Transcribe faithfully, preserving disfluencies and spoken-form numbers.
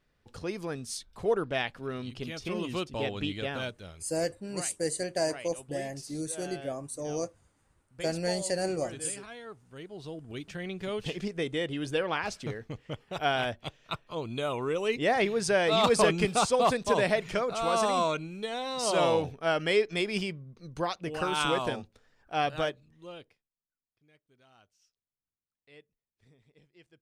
Cleveland's quarterback room you continues can't throw the football to get when beat you get down. That done. Certain right. special type right. of bands usually uh, drums no. over conventional ones. Did they hire Vrabel's old weight training coach? Maybe they did. He was there last year. uh, oh no, really? Yeah, he was. A, he oh, was a consultant no. to the head coach, wasn't he? Oh no! So uh, may, maybe he brought the wow. curse with him. Uh, but uh, look, connect the dots. It if, if the